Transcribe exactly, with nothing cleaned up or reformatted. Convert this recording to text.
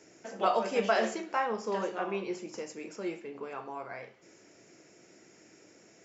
but okay but at the same time also I mean it's recess week so you've been going out more right